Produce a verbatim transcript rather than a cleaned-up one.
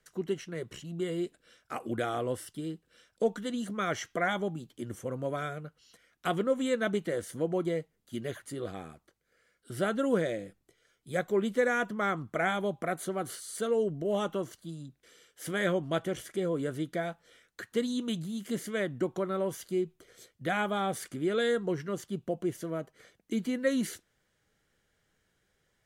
skutečné příběhy a události, o kterých máš právo být informován a v nově nabité svobodě ti nechci lhát. Za druhé, jako literát mám právo pracovat s celou bohatostí svého mateřského jazyka, který mi díky své dokonalosti dává skvělé možnosti popisovat i ty nejspíš